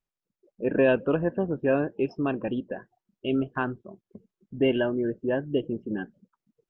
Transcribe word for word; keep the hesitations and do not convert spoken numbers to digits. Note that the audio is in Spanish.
El redactor jefe asociado es Margarita M. Hanson, de la Universidad de Cincinnati.